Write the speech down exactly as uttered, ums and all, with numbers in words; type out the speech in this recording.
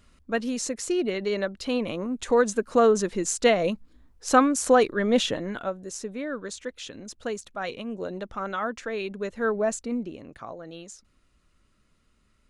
But he succeeded in obtaining, towards the close of his stay, some slight remission of the severe restrictions placed by England upon our trade with her West Indian colonies.